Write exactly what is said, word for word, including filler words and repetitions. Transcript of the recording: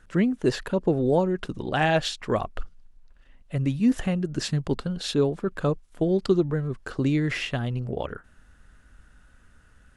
Drink this cup of water to the last drop." And the youth handed the simpleton a silver cup full to the brim of clear, shining water.